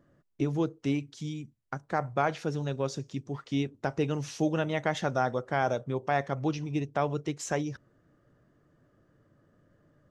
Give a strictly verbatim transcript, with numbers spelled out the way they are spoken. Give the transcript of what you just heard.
Eu vou ter que acabar de fazer um negócio aqui porque tá pegando fogo na minha caixa d'água, cara. Meu pai acabou de me gritar, eu vou ter que sair